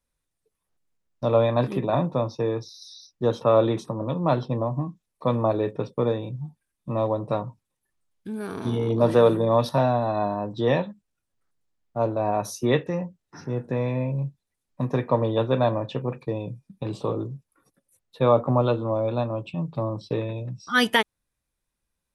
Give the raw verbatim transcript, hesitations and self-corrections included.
No lo habían alquilado, entonces ya estaba listo, menos mal, si no, ujú, con maletas por ahí, no aguantaba. Y No, nos ay, devolvimos ayer a las siete siete entre comillas de la noche, porque el sol se va como a las nueve de la noche, entonces ay, tan